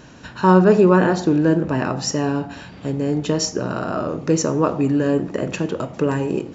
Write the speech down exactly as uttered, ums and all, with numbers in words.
However he want us to learn by ourselves and then just uh based on what we learn and try to apply it